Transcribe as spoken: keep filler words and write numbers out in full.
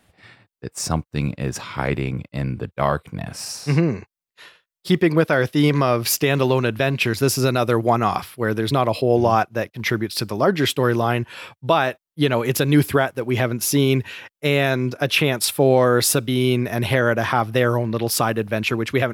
that something is hiding in the darkness. Mm-hmm. Keeping with our theme of standalone adventures, this is another one-off where there's not a whole lot that contributes to the larger storyline, but you know, it's a new threat that we haven't seen and a chance for Sabine and Hera to have their own little side adventure, which we haven't